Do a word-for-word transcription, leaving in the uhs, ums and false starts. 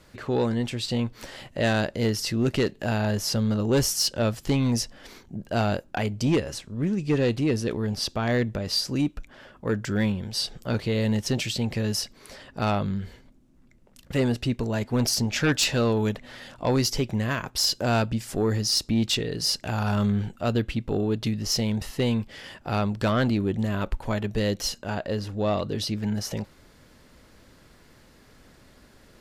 cool and interesting uh, is to look at uh, some of the lists of things, uh, ideas, really good ideas that were inspired by sleep or dreams. Okay, and it's interesting because um, famous people like Winston Churchill would always take naps uh, before his speeches. Um, other people would do the same thing. Um, Gandhi would nap quite a bit uh, as well. There's even this thing